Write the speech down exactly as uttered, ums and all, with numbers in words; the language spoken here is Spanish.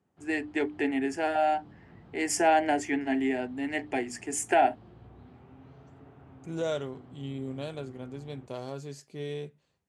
de, de obtener esa, esa nacionalidad en el país que está. Claro, y una de las grandes ventajas es que